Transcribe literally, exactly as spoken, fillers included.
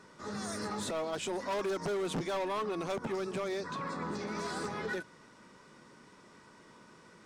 So I shall audio boo as we go along and hope you enjoy it. If